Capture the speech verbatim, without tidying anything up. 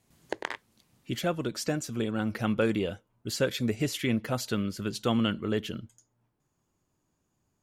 He traveled extensively around Cambodia, researching the history and customs of its dominant religion.